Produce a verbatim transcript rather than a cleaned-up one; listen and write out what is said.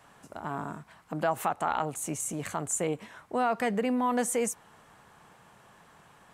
uh, Abdel Fattah al-Sisi gaan sê, o, okay, drie maande sê